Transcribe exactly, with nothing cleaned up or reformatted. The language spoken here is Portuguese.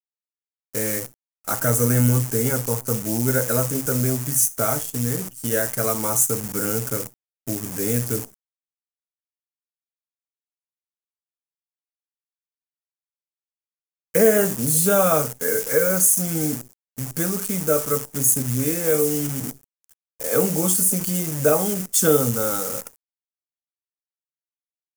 É, a Casa Alemã tem a torta búlgara, ela tem também o pistache, né? Que é aquela massa branca por dentro. É, já, é, é assim, pelo que dá pra perceber, é um, é um gosto assim que dá um tchan na,